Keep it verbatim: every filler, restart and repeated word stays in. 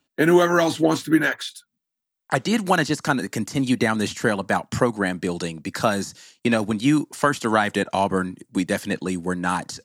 and whoever else wants to be next. I did want to just kind of continue down this trail about program building because, you know, when you first arrived at Auburn, we definitely were not